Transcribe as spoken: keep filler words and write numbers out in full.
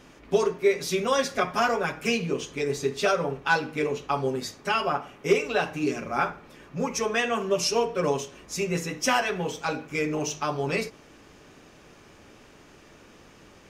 Porque si no escaparon aquellos que desecharon al que los amonestaba en la tierra, mucho menos nosotros si desecháremos al que nos amonesta.